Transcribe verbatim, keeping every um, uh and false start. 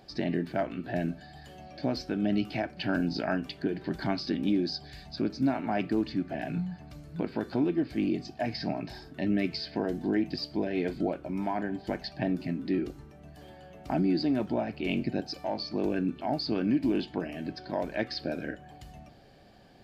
standard fountain pen. Plus the many cap turns aren't good for constant use, so it's not my go-to pen. But for calligraphy it's excellent, and makes for a great display of what a modern flex pen can do. I'm using a black ink that's also, an, also a Noodler's brand. It's called X-Feather.